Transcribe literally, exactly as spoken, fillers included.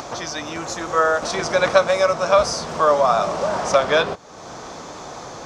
She's a YouTuber. She's gonna come hang out at the house for a while. Sound good?